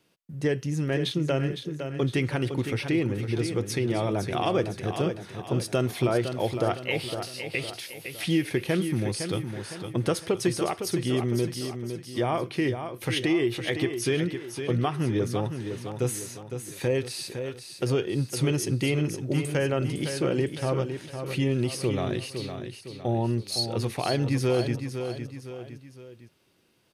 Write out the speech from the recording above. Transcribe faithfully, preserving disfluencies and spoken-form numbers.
der diesen Menschen der dann, dann, und den kann ich gut verstehen, wenn ich mir das über zehn Jahre lang gearbeitet hätte und dann vielleicht auch da echt, echt viel für kämpfen musste. Und das plötzlich so abzugeben mit, ja, okay, verstehe ich, ergibt Sinn und machen wir so. Das fällt, also in, zumindest in den Umfeldern, die ich so erlebt habe, vielen nicht so leicht. Und also vor allem diese, diese